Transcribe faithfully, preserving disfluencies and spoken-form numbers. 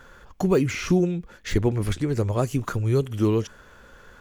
קובה עם שום שבו מבשלים את המרק עם כמויות גדולות.